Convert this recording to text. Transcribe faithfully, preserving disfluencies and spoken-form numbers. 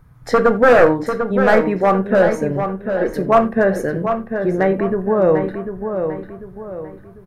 To the world, to the you world, may be one person, one person, but to one person, one person you may be the world. May be the world.